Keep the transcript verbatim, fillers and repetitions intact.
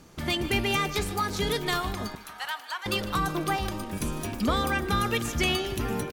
Think, baby, I just want you to know that I'm loving you all the ways, more and more each day.